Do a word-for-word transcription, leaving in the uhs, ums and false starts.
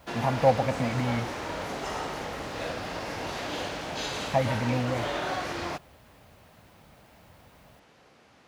ทำตัวปกติดีใครจะไปรู้